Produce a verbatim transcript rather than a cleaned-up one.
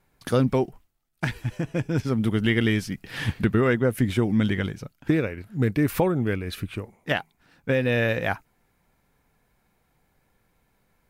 skrevet en bog, som du kan ligge og læse i. Det behøver ikke være fiktion, man ligger og læser. Det er rigtigt, men det er fordelen ved at læse fiktion. Ja, men øh, ja.